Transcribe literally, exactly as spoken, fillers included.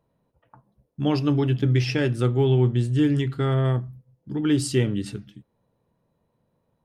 Можно будет обещать за голову бездельника рублей семьдесят.